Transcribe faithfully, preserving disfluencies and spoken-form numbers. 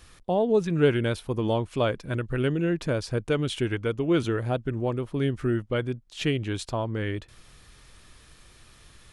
All was in readiness for the long flight, and a preliminary test had demonstrated that the Whizzer had been wonderfully improved by the changes Tom made.